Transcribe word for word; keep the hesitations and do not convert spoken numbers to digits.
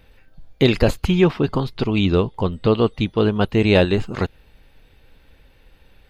El castillo fue construido con todo tipo de materiales